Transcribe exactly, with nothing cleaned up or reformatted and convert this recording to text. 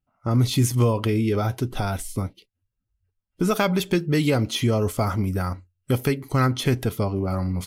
همه چیز واقعیه و حتی ترسناک. بذار قبلش بهت بگم چیا رو فهمیدم یا فکر میکنم چه اتفاقی برام